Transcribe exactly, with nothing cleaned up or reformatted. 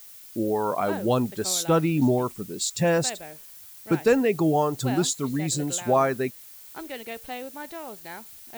or I oh, wanted to study more for this test. Right. But then they go on to well, list the reasons why they... I'm going to go play with my dolls now.